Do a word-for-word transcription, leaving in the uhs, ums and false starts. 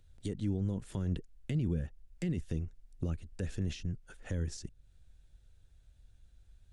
Yet you will not find anywhere anything like a definition of heresy.